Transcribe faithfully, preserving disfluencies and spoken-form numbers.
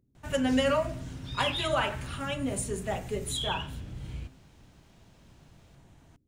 In the middle, I feel like kindness is that good stuff.